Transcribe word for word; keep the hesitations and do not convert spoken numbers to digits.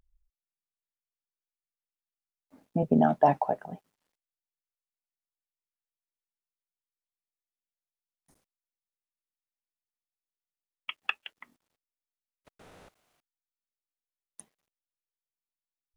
Maybe not that quickly.